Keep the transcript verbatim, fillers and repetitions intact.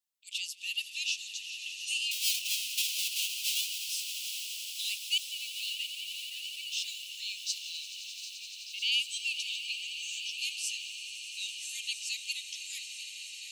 which is beneficial to leaves. I think we got a interesting show for you today. Today we'll be talking to Merv Gibson, founder and executive director